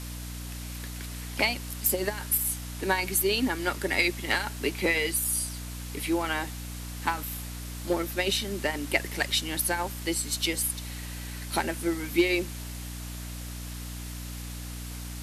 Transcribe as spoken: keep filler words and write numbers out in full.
Okay, so that's the magazine. I'm not going to open it up because if you want to have more information, then get the collection yourself. This is just kind of a review.